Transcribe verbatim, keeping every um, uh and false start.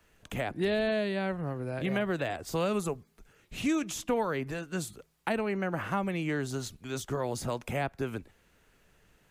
captain. Yeah, yeah, I remember that. You yeah. remember that? So it was a huge story. This I don't even remember how many years this this girl was held captive, and